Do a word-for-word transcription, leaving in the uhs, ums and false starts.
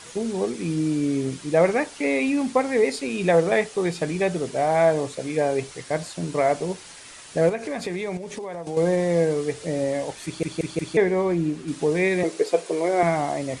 fútbol y, y la verdad es que he ido un par de veces y la verdad esto de salir a trotar o salir a despejarse un rato, la verdad es que me ha servido mucho para poder eh, oxigenar el cerebro y, y poder empezar con nueva energía.